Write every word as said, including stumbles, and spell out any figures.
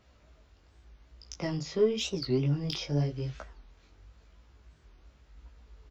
танцующий зеленый человечек.